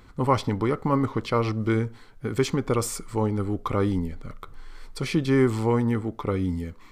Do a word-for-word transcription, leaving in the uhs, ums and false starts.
No właśnie, bo jak mamy chociażby, weźmy teraz wojnę w Ukrainie, tak? Co się dzieje w wojnie w Ukrainie?